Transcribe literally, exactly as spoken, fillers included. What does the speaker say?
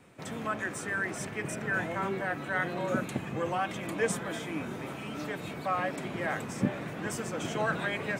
two hundred series skid steer and compact track loader. We're launching this machine, the E fifty-five B X. This is a short radius